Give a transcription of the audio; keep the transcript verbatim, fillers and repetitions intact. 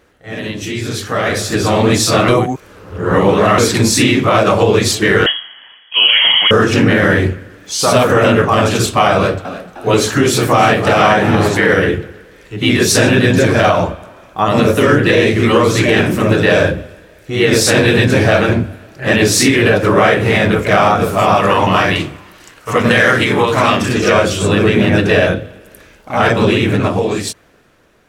And in Jesus Christ, his only Son, who was conceived by the Holy Spirit, Virgin Mary, suffered under Pontius Pilate, was crucified, died, and was buried. He descended into hell. On the third day he rose again from the dead. He ascended into heaven and is seated at the right hand of God the Father Almighty. From there he will come to judge the living and the dead. I believe in the Holy Spirit.